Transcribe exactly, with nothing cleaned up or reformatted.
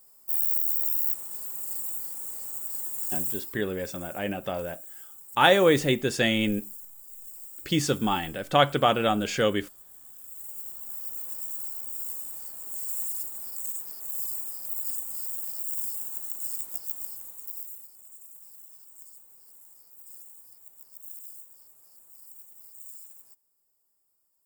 And just purely based on that, I had not thought of that. I always hate the saying peace of mind. I've talked about it on the show before.